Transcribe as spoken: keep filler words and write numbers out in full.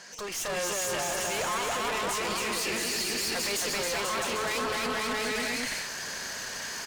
says that the occupants and users are basically honkering